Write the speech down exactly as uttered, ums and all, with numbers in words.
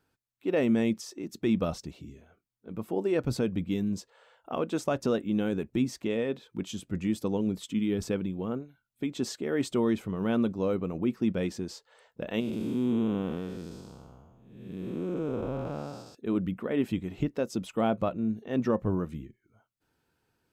G'day mates, it's B-Buster here. And before the episode begins, I would just like to let you know that Be Scared, which is produced along with Studio seventy-one, features scary stories from around the globe on a weekly basis that ain't... It would be great if you could hit that subscribe button and drop a review.